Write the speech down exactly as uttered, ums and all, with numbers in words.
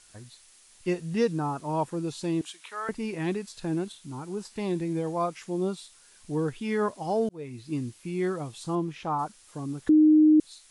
It did not offer the same security, and its tenants, notwithstanding their watchfulness, were here always in fear of some shot from the